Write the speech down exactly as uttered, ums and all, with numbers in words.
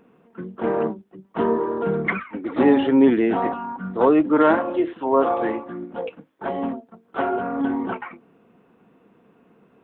Где же, миледи, той грань кислоты?